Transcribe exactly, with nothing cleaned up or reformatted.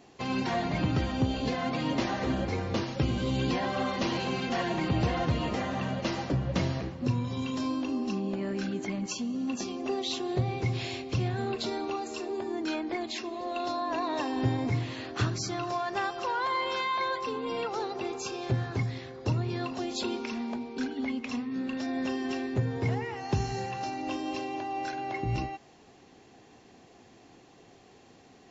轻轻的水飘着我思念的船，好像我那快要遗忘的家，我要回去看一看。